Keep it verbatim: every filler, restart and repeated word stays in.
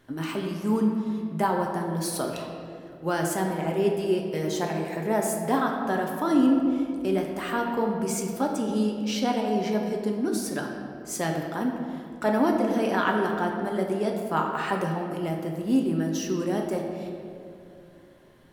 محليون دعوة للصلح. وسامي العريدي شرعي الحراس دعا الطرفين إلى التحاكم بصفته شرعي جبهة النصرة سابقاً. قنوات الهيئة علقت: ما الذي يدفع أحدهم إلى تذييل منشوراته